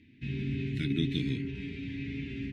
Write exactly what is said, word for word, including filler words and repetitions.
Tak do toho.